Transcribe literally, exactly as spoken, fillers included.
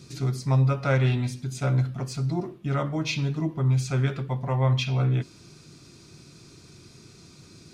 с мандатариями специальных процедур и рабочими группами Совета по правам человека.